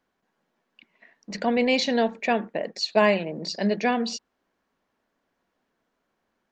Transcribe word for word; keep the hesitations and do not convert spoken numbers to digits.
The combination of trumpets, violins, and the drums